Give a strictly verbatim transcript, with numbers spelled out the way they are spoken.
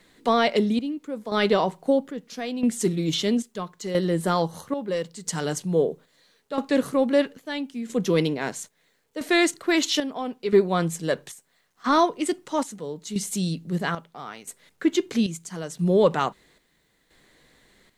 by a leading provider of corporate training solutions, Doctor Lizelle Grobler, to tell us more. Doctor Grobler, thank you for joining us. The first question on everyone's lips: how is it possible to see without eyes? Could you please tell us more about that?